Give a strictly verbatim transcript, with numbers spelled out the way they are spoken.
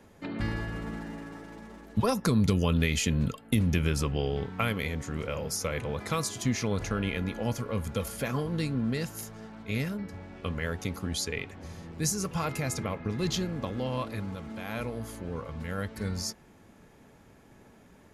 Welcome to One Nation Indivisible. I'm Andrew L. Seidel, a constitutional attorney and the author of The Founding Myth and American Crusade. This is a podcast about religion, the law, and the battle for America's